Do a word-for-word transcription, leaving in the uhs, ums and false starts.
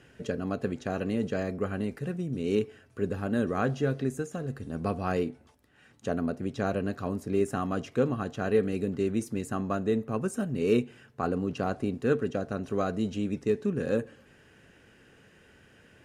ජනමත විචාරණය ජයග්‍රහණය කරවීමේ ප්‍රධාන රාජ්‍යයක් ලෙස සලකන බවයි. ජනමත විචාරණ කවුන්සිලේ සමාජික මහාචාර්ය මේගන් ඩේවිස් මේ සම්බන්ධයෙන් පවසන්නේ පළමු ජාතීන්ට ප්‍රජාතන්ත්‍රවාදී ජීවිතය තුළ